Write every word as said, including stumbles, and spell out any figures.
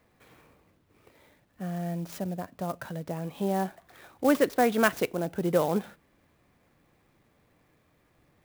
And some of that dark colour down here. Always looks very dramatic when I put it on.